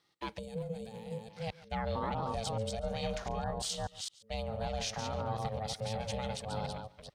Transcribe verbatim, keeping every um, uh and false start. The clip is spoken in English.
Their model is moving towards being really strong both in risk management as well as